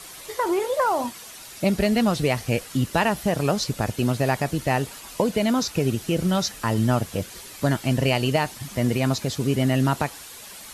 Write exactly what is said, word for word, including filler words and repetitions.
saberlo. Emprendemos viaje y para hacerlo, si partimos de la capital, hoy tenemos que dirigirnos al norte. Bueno, en realidad tendríamos que subir en el mapa